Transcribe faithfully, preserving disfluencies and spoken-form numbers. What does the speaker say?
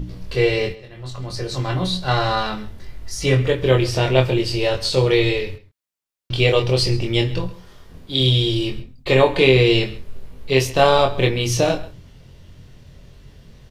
que tenemos como seres humanos a siempre priorizar la felicidad sobre cualquier otro sentimiento, y creo que esta premisa